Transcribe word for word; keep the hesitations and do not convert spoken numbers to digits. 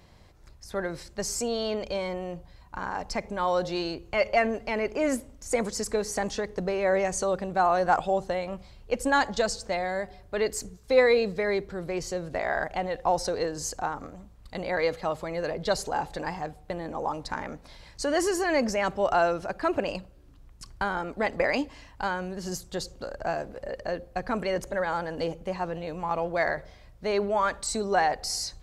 sort of the scene in uh, technology, and, and, and it is San Francisco-centric, the Bay Area, Silicon Valley, that whole thing. It's not just there, but it's very, very pervasive there, and it also is um, an area of California that I just left and I have been in a long time. So this is an example of a company, um, RentBerry. Um, this is just a, a, a company that's been around, and they, they have a new model where they want to let